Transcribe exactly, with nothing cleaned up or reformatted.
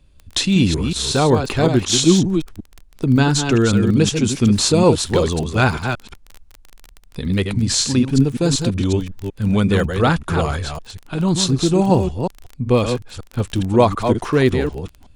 Tea or sour cabbage soup. The master and the mistress themselves guzzle that. They make me sleep in the vestibule, and when their brat cries, I don't sleep at all, but have to rock the cradle.